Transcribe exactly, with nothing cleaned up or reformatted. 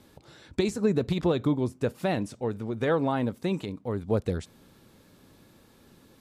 Basically, the people at Google's defense or the, their line of thinking or what they're